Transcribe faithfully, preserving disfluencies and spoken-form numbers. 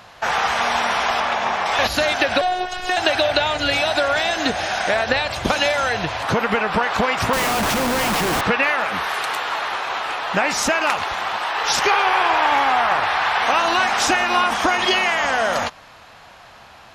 Saved a goal, then they go down to the other end, and that's Panarin. Could have been a breakaway three on two Rangers. Panarin. Nice setup. Score! Alexei Lafreniere!